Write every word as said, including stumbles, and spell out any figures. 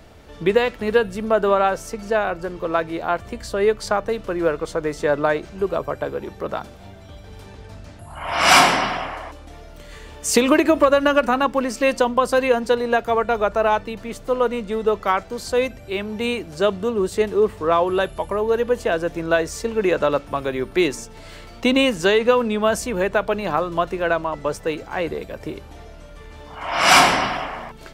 विधायक निरज जिम्बाद्वारा शिक्षा आर्जनको लागि आर्थिक सहयोग साथै परिवारको सदस्यहरूलाई लुगाफाटा गरियो प्रदान। सिलगढीको प्रधाननगर थाना पुलिसले चम्पासरी अञ्चल इलाकाबाट गत राति पिस्तोल अनि जिउँदो कारतुस सहित एमडी जब्दुल हुसेन उर्फ राहुललाई पक्राउ गरेपछि आज तिनलाई सिलगढी अदालतमा गरियो पेश। तिनी जयगाउँ निवासी भए तापनि हाल मतिगढामा बस्दै आइरहेका थिए।